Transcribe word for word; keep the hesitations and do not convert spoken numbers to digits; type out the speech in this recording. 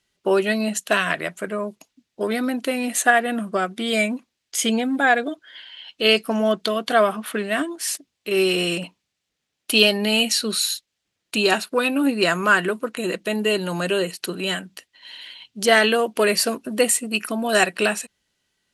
apoyo en esta área, pero obviamente en esa área nos va bien. Sin embargo, eh, como todo trabajo freelance, eh, tiene sus días buenos y días malos porque depende del número de estudiantes. Ya lo, por eso decidí como dar clases